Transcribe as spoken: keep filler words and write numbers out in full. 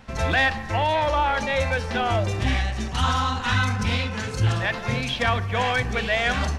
Let all our neighbors know. Let all our neighbors know that we shall join with them